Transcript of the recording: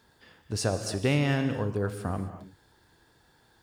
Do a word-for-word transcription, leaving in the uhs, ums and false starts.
the South Sudan, or they're from